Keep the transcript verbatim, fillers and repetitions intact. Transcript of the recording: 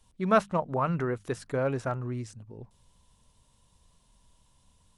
You must not wonder if this girl is unreasonable.